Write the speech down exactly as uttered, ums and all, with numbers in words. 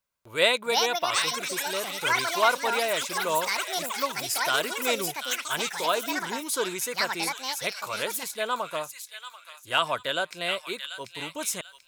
वेगवेगळ्या पाककृतींतले तरेकवार पर्याय आशिल्लो इतलो विस्तारीत मेनू आनी तोय बी रूम सर्विसेखातीर हें खरेंच दिसलेंना म्हाका. ह्या हॉटेलांतलें एक अपरूपच हें.